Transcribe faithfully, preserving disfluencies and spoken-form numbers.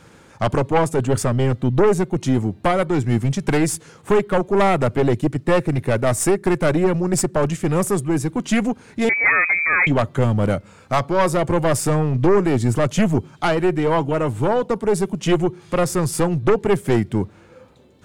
A proposta de orçamento do Executivo para dois mil e vinte e três foi calculada pela equipe técnica da Secretaria Municipal de Finanças do Executivo e a Câmara. Após a aprovação do Legislativo, a L D O agora volta para o Executivo para a sanção do prefeito.